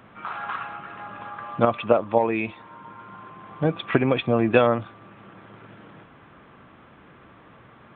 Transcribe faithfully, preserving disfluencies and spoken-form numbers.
And after that volley, that's pretty much nearly done.